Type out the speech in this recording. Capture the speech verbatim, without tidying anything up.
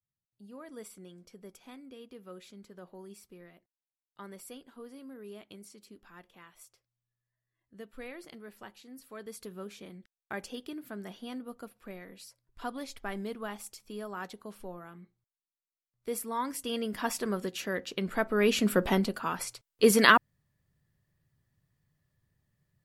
You're listening to the ten-day devotion to the Holy Spirit on the Saint Josemaria Institute podcast. The prayers and reflections for this devotion are taken from the Handbook of Prayers, published by Midwest Theological Forum. This long-standing custom of the Church in preparation for Pentecost is an opportunity